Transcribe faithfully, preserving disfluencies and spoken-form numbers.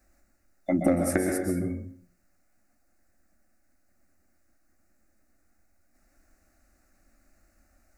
Entonces, pues,